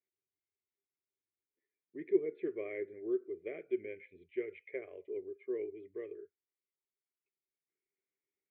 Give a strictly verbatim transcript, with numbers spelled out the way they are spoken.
Rico had survived and worked with that dimension's Judge Cal to overthrow his brother.